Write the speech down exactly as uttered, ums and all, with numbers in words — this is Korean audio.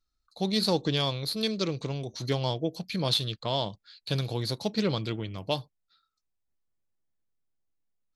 거기서 그냥 손님들은 그런 거 구경하고 커피 마시니까 걔는 거기서 커피를 만들고 있나 봐.